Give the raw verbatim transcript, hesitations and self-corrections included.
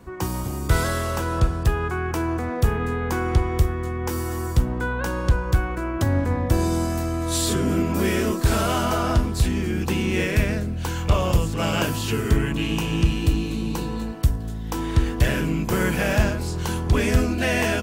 Soon we'll come to the end of life's journey, and perhaps we'll never